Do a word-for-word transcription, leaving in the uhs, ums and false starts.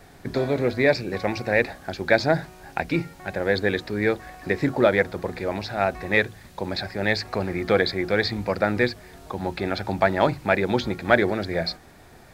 Todos los días les vamos a traer a su casa, aquí, a través del estudio de Círculo Abierto, porque vamos a tener conversaciones con editores, editores importantes como quien nos acompaña hoy, Mario Muschnick. Mario, buenos días.